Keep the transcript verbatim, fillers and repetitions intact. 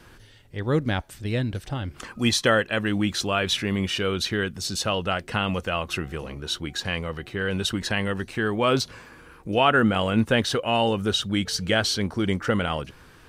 A roadmap for the end of time. We start every week's live streaming shows here at this is hell dot com with Alex revealing this week's Hangover Cure. And this week's Hangover Cure was watermelon, thanks to all of this week's guests, including criminology.